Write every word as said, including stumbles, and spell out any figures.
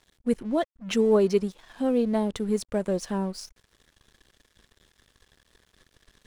With what joy did he hurry now to his brother's house!